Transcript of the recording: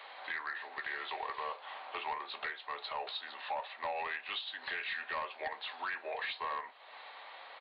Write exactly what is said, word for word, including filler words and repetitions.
the original videos or whatever, as well as the Bates Motel Season five finale, just in case you guys wanted to rewatch them.